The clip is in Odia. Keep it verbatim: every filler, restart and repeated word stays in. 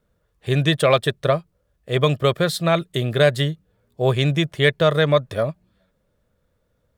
ହିନ୍ଦୀ ଚଳଚ୍ଚିତ୍ର ଏବଂ ପ୍ରୋଫେସନାଲ୍ ଇଂରାଜୀ ଓ ହିନ୍ଦୀ ଥିଏଟରରେ ମଧ୍ୟ